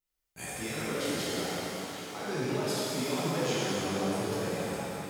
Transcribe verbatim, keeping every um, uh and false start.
At the end of a teacher, I've been blessed beyond measure in my life with Dana.